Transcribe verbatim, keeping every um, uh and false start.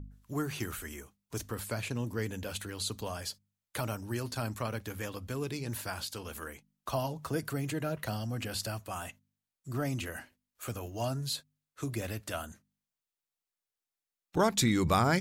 We're here for you with professional-grade industrial supplies. Count on real-time product availability and fast delivery. Call, click Grainger dot com, or just stop by. Grainger, for the ones who get it done. Brought to you by